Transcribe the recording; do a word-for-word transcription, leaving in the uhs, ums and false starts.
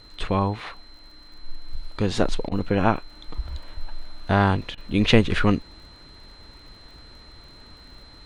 twelve, because that's what I want to put it at. And you can change it if you want